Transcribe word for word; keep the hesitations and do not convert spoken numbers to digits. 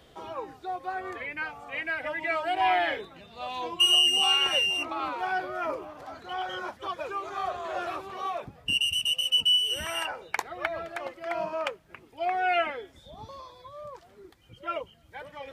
Go, baby! Stand up, stand up, here we go, ready! Get low, too high, too high. Yeah, there we go, there we go. Flores! Let's go, let's go.